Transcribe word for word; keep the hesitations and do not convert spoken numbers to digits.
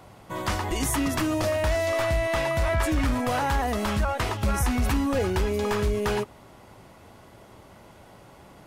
This is the way to why. This is the way.